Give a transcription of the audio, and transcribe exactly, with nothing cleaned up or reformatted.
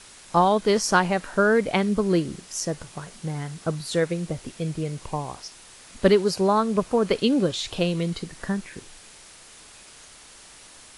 "All this I have heard and believe," said the white man, observing that the Indian paused. "But it was long before the English came into the country."